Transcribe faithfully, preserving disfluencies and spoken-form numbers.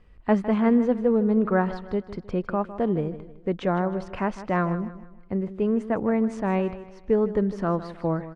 As the hands of the women grasped it to take off the lid, the jar was cast down, and the things that were inside spilled themselves forth.